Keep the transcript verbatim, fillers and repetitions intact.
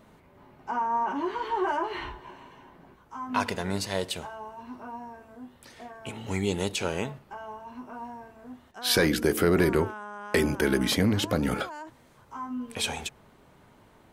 Ah, que también se ha hecho. Y muy bien hecho, ¿eh? seis de febrero, en Televisión Española. Eso es.